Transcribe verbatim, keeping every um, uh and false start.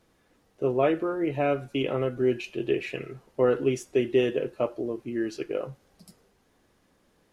The library have the unabridged edition, or at least they did a couple of years ago.